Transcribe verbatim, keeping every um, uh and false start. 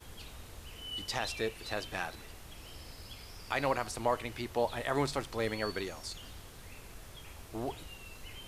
You test it, it tests badly. I know what happens to marketing people. I, everyone starts blaming everybody else.